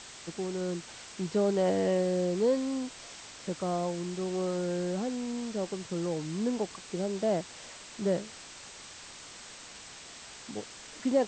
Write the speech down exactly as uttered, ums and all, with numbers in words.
그리고는 이전에는 제가 운동을 한 적은 별로 없는 것 같긴 한데, 네, 뭐, 그냥